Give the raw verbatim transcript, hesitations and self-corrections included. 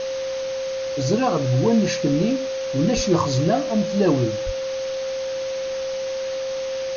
Ẓriɣ deg wannect-nni ulac lxezna am tlawin.